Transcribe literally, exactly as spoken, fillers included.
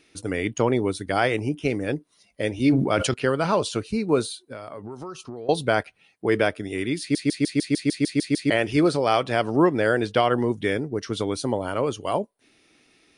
the maid. Tony was the guy, and he came in and he uh, took care of the house. So he was uh, reversed roles back way back in the eighties. He's, he's, he's, he's, he's, he's, he's, he's, and he was allowed to have a room there, and his daughter moved in, which was Alyssa Milano as well.